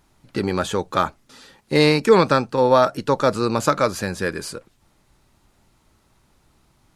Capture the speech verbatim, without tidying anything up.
ってみましょうか。えー、今日の担当は糸数正和先生です。